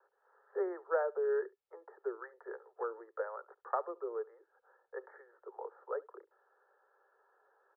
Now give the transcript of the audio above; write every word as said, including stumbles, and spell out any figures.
say, rather into the region where we balance probabilities and choose the most likely.